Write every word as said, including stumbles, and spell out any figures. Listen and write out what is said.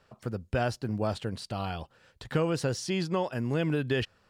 for the best in Western style. Tecovas has seasonal and limited edition